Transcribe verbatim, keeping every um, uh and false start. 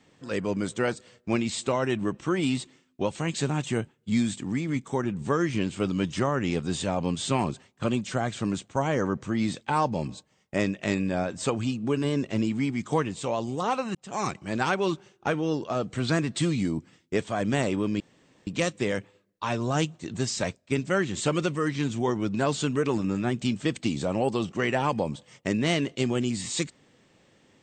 label, Mister S. When he started Reprise, well, Frank Sinatra used re-recorded versions for the majority of this album's songs, cutting tracks from his prior Reprise albums. And and uh, so he went in and he re-recorded. So a lot of the time, and I will I will uh, present it to you, if I may, when we get there, I liked the second version. Some of the versions were with Nelson Riddle in the nineteen fifties on all those great albums. And then and when he's six